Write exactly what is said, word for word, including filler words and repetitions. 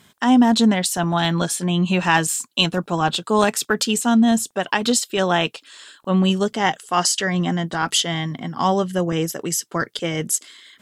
I imagine there's someone listening who has anthropological expertise on this, but I just feel like when we look at fostering and adoption and all of the ways that we support kids,